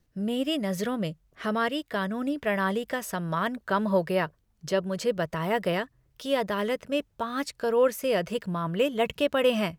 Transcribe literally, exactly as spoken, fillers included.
मेरी नज़रों में हमारी कानूनी प्रणाली का सम्मान कम हो गया जब मुझे बताया गया कि अदालत में पाँच करोड़ से अधिक मामले लटके पड़े हैं।